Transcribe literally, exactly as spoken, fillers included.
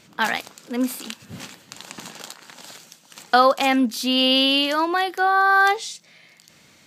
Alright, let me see. O M G, oh my gosh.